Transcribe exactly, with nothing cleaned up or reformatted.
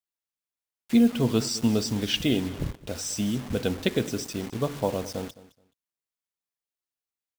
Viele Touristen müssen gestehen, dass sie mit dem Ticketsystem überfordert sind.